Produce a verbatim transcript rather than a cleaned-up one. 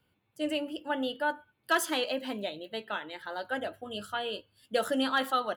จริงๆพี่วันนี้ก็ก็ใช้ไอ้แผ่นใหญ่นี้ไปก่อนเนี่ยค่ะแล้วก็เดี๋ยวพรุ่งนี้ค่อยเดี๋ยวคืนนี้ออย forward